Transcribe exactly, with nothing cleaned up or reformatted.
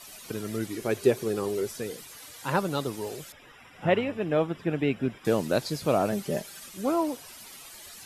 in the movie if I definitely know I'm going to see it. I have another rule. How do you even know if it's going to be a good film? That's just what I don't get. Well,